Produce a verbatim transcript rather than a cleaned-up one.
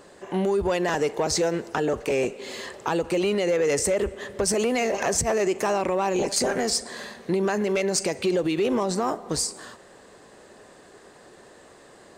Muy buena adecuación a lo que a lo que el I N E debe de ser. Pues el I N E se ha dedicado a robar elecciones, ni más ni menos que aquí lo vivimos, ¿no? Pues